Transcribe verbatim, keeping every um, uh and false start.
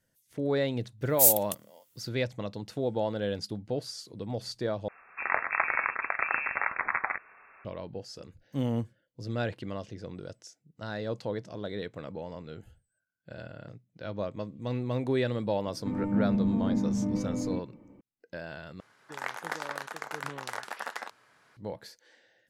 får jag inget bra så vet man att om två banor är det en stor boss och då måste jag ha klara av bossen. Mm. Och så märker man att liksom, du vet, nej, jag har tagit alla grejer på den här banan nu. Uh, det är bara, man, man, man går igenom en bana som randomisas och sen så uh, box.